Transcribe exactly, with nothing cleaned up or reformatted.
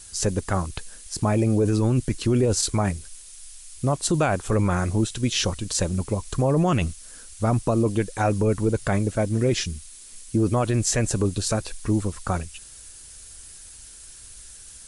said the Count, smiling with his own peculiar smile. "Not so bad for a man who's to be shot at seven o'clock tomorrow morning." Vampa looked at Albert with a kind of admiration. He was not insensible to such proof of courage.